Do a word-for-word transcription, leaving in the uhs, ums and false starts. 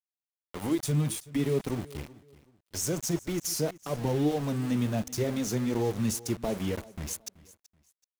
Вытянуть вперед руки. Зацепиться обломанными ногтями за неровности поверхности.